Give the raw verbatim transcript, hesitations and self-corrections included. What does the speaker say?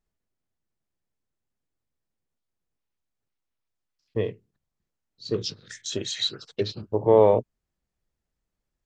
Sí, sí, sí, sí, sí, sí. Es un poco.